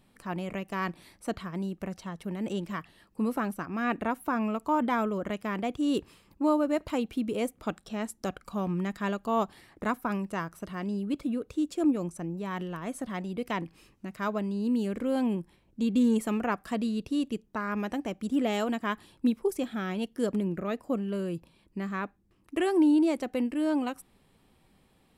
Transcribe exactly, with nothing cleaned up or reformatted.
ข่าวในรายการสถานีประชาชนนั่นเองค่ะคุณผู้ฟังสามารถรับฟังแล้วก็ดาวน์โหลดรายการได้ที่ ดับเบิลยู ดับเบิลยู ดับเบิลยู ดอท ไทย พี บี เอส พอดแคสต์ ดอท คอม นะคะแล้วก็รับฟังจากสถานีวิทยุที่เชื่อมโยงสัญญาณหลายสถานีด้วยกันนะคะวันนี้มีเรื่องดีๆสำหรับคดีที่ติดตามมาตั้งแต่ปีที่แล้วนะคะมีผู้เสียหายเนี่ยเกือบหนึ่งร้อยคนเลยนะคะเรื่องนี้เนี่ยจะเป็นเรื่องลักษณะ